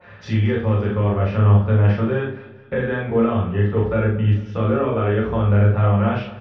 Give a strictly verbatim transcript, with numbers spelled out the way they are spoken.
چیلی تازه‌کار و شناخته نشده، ادن گلان، یک دختر بیست ساله را برای خواندن ترانه‌اش